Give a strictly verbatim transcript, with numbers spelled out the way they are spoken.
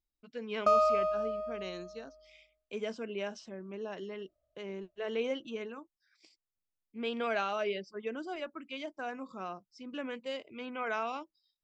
teníamos ciertas diferencias. Ella solía hacerme la, la, eh, la ley del hielo, me ignoraba y eso. Yo no sabía por qué ella estaba enojada. Simplemente me ignoraba